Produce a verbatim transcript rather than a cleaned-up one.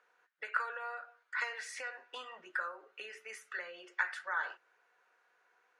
The color Persian indigo is displayed at right.